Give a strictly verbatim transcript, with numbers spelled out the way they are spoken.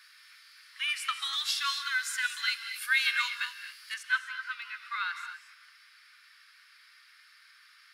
Leaves the whole shoulder assembly free and open. There's nothing coming across.